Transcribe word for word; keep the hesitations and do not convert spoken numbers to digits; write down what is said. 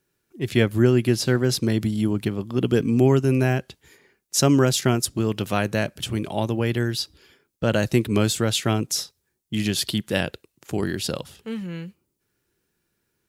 If you have really good service, maybe you will give a little bit more than that. Some restaurants will divide that between all the waiters, but I think most restaurants, you just keep that for yourself. Mm-hmm.